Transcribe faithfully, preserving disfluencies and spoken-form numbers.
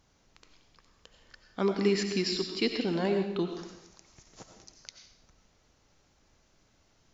английские субтитры на ютуб